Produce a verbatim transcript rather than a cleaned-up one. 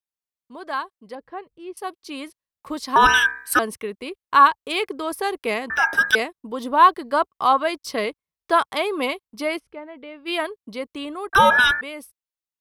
मुदा जखन ई सब चीज खुशहाल संस्कृति आ एक दोसरकेँ दुःखकेँ बुझबाक गप अबैत छै तँ एहिमे जे स्कैनेडेवियन जे तीनू ठाम बेस